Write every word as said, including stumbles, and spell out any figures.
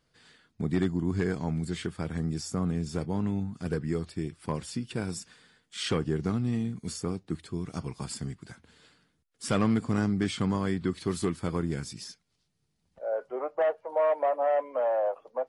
مدیر گروه آموزش فرهنگستان زبان و ادبیات فارسی که از شاگردان استاد دکتر ابوالقاسمی بودند. سلام میکنم به شما آقای دکتر ذوالفقاری عزیز. درود بر شما. من هم خدمت